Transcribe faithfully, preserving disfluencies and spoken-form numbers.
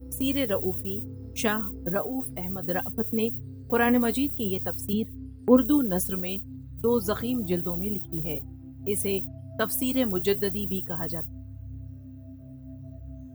तफसीर रऊफ़ी शाह रऊफ़ अहमद रअफ़त ने कुरान मजीद की ये तफसीर उर्दू नस्र में दो ज़ख़ीम जिल्दों में लिखी है। इसे तफसीर मुजद्ददी भी कहा जाता है।